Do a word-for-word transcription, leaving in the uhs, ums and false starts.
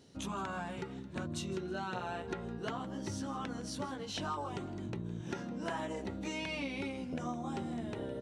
Try not to lie. Love is honest when it's showing. Let it be knowing.